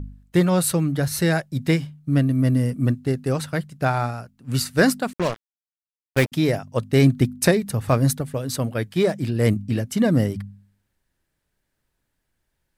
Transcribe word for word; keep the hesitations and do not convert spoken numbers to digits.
Det er noget, som jeg ser i det, men, men, men det, det er også rigtigt, der hvis venstrefløjen regerer, og det er en diktator fra venstrefløjen, som regerer i land i Latinamerika,